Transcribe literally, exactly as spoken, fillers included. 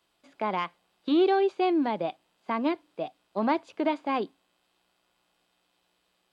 ですから黄色い線まで下がってお待ちください。